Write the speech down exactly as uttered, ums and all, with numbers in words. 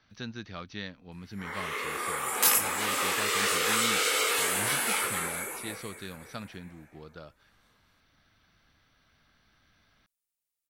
政治条件我们是没办法接受的，为了国家整体利益，我们是不可能接受这种丧权辱国的